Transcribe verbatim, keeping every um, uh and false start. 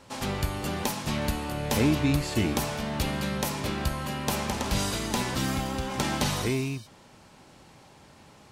A B C. A